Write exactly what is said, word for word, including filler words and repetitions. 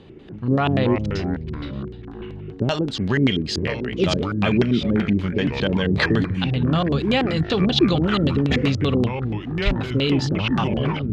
Right. That looks really scary. It's, like, I wouldn't maybe even venture down there and go. I know. Yeah, and so once you go in there, there's these little cafes.